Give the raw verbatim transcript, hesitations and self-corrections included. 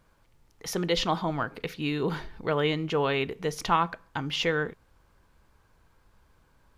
some additional homework if you really enjoyed this talk. I'm sure